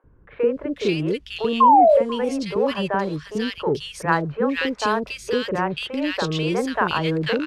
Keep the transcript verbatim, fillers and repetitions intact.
क्षेत्र के लिए उन्नीस जनवरी दो हज़ार इक्कीस को राज्यों के साथ एक राष्ट्रीय सम्मेलन का आयोजन